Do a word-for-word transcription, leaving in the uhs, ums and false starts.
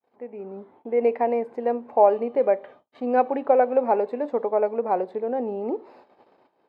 দিইনি। দেন এখানে এসেছিলাম ফল নিতে, বাট সিঙ্গাপুরি কলাগুলো ভালো ছিল, ছোটো কলাগুলো ভালো ছিল না, নিইনি।